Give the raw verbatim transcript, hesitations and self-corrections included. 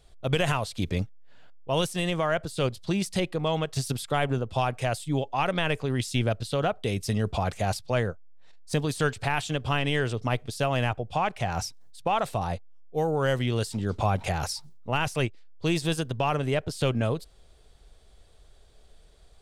a bit of housekeeping. While listening to any of our episodes, please take a moment to subscribe to the podcast. You will automatically receive episode updates in your podcast player. Simply search Passionate Pioneers with Mike Biselli in Apple Podcasts, Spotify, or wherever you listen to your podcasts. Lastly, please visit the bottom of the episode notes